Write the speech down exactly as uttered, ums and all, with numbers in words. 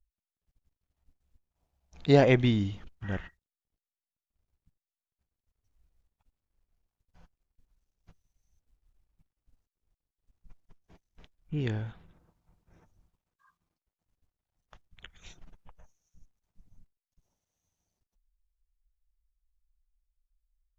Iya, Ebi. Benar. Iya.